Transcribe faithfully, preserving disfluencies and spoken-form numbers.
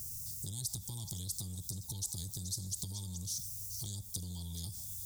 Ja näistä palapeleistä on yrittänyt koostaa itselleni semmoista valmennusajattelumallia,